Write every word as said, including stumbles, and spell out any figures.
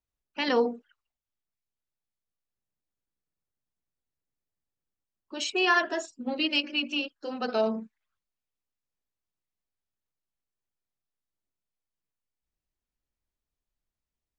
Hello. कुछ नहीं यार, बस मूवी देख रही थी। तुम बताओ।